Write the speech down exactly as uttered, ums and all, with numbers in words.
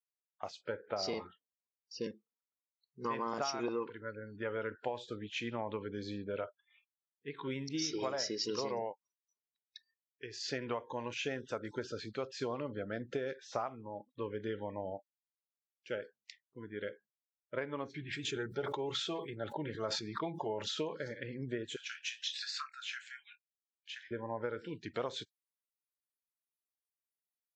aspetta sì, sì. No, ma ci credo... prima di avere il posto vicino dove desidera. E quindi sì, qual è? Sì, sì, loro, sì. essendo a conoscenza di questa situazione, ovviamente sanno dove devono, cioè, come dire, rendono più difficile il percorso in alcune classi di concorso e, e invece cioè, sessanta C F U ce li devono avere tutti, però se